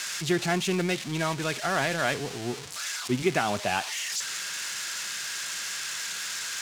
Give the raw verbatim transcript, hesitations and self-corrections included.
your attention to make, you know, be like, all right, all right, we can get down with that.